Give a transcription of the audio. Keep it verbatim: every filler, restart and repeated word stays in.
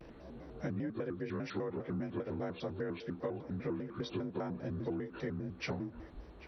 A new television show recommended a lives of various people, including Christian Grant and Louis Kim Chong.